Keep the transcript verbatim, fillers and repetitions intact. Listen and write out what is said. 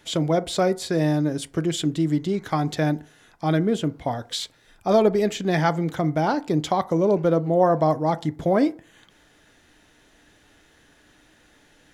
some websites and has produced some D V D content on amusement parks. I thought it'd be interesting to have him come back and talk a little bit more about Rocky Point.